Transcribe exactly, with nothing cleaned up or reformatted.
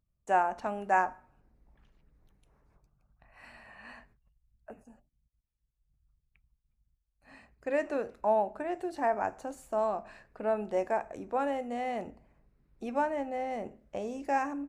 자, 정답. 그래도, 어, 그래도 잘 맞췄어. 그럼 내가 이번에는, 이번에는 A가 한